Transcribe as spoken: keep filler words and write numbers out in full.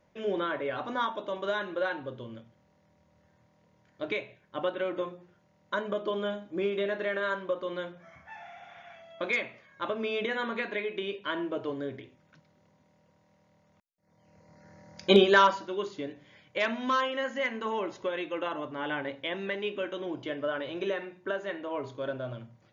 മൂന്ന് ആഡ് ചെയ്യാം. അപ്പൊ നാപ്പത്തൊമ്പത് അൻപത് അൻപത്തൊന്ന്. ഓക്കെ, അപ്പൊ എത്ര കിട്ടും? അൻപത്തൊന്ന്. മീഡിയൻ എത്രയാണ്? അൻപത്തൊന്ന്. ഓക്കെ, അപ്പൊ മീഡിയൻ നമുക്ക് എത്ര കിട്ടി? അൻപത്തൊന്ന് കിട്ടി. ഇനി ലാസ്റ്റത്തെ question, M minus N the whole square equal to അറുപത്തിനാലാണ്, M N equal to നൂറ്റി അൻപതാണ് എങ്കിൽ M plus N the whole square എന്താണെന്നാണ്.